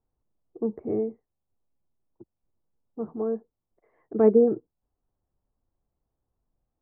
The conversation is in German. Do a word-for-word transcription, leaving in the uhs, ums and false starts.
Okay, mach mal. Bei dem